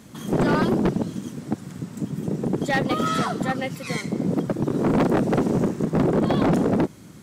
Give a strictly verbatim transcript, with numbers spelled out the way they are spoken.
John. Drive next to John. Drive next to John.